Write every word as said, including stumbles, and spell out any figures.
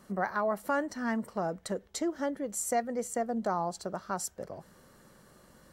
Our Fun Time Club took two hundred seventy-seven dolls to the hospital.